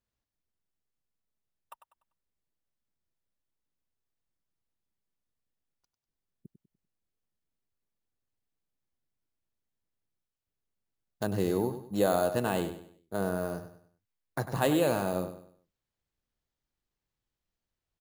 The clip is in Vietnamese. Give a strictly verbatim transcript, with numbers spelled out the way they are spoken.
Anh hiểu, giờ thế này, ờ, anh thấy là